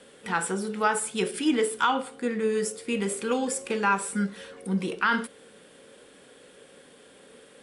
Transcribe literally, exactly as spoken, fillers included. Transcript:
hast. Also du hast hier vieles aufgelöst, vieles losgelassen und die Antwort